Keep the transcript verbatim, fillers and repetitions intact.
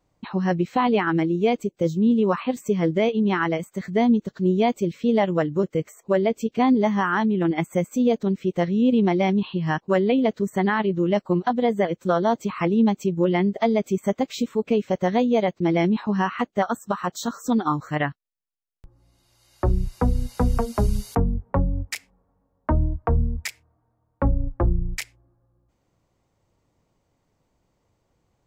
بفعل عمليات التجميل وحرصها الدائم على استخدام تقنيات الفيلر والبوتوكس، والتي كان لها عامل أساسية في تغيير ملامحها. والليلة سنعرض لكم أبرز إطلالات حليمة بولاند التي ستكشف كيف تغيرت ملامحها حتى أصبحت شخص آخر.